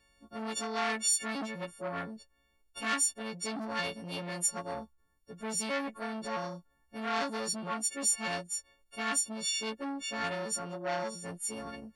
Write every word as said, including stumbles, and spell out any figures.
There was a large, strange red form, cast by a dim light in the immense hovel. The brazier had grown dull, and all those monstrous heads cast misshapen shadows on the walls and ceiling.